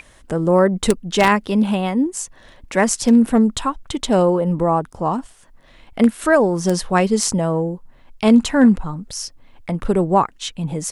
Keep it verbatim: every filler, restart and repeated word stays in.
The Lord took Jack in hands, dressed him from top to toe in broadcloth, and frills as white as snow, and turn-pumps, and put a watch in his